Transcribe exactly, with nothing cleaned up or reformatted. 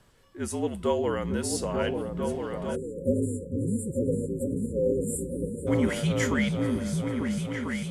is a little duller on this side. When you heat treat, when you heat treat